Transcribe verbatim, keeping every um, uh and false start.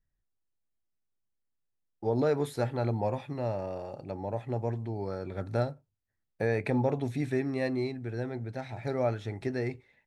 والله بص، احنا لما رحنا لما رحنا برضو الغردقة، آه، كان برضو في فهمني يعني ايه البرنامج بتاعها حلو، علشان كده ايه